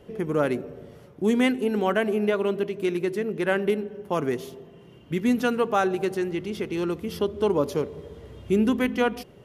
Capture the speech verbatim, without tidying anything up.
February. Women in modern India গ্রন্থটি কে লিখেছেন? গেরান্ডিন ফরবেস। বিপিনচন্দ্র পাল লিখেছেন যেটি, সেটি হলো কি সত্তর বছর। হিন্দু পেট্রিয়ট